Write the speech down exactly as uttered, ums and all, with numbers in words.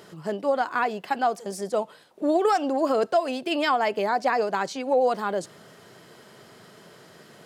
很多的阿姨看到陈时中，无论如何都一定要来给他加油打气，握握他的手。